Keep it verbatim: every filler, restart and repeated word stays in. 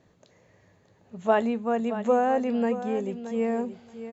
вали вали валим на гелике